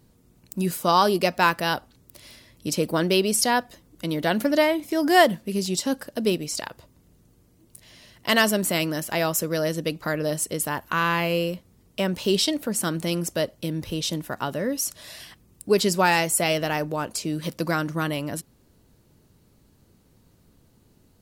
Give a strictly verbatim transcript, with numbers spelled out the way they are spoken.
You fall, you get back up. You take one baby step and you're done for the day. Feel good because you took a baby step. And as I'm saying this, I also realize a big part of this is that I am patient for some things, but impatient for others, which is why I say that I want to hit the ground running. As